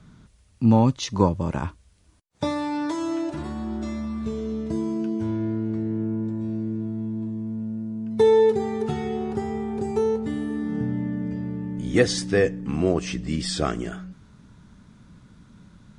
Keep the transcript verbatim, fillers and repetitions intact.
Moć govora. Jeste moć disanja.